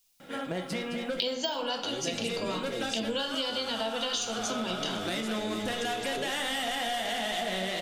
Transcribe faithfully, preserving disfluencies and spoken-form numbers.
Ez da olatu ziklikoa, eguraldiaren arabera sortzen baita.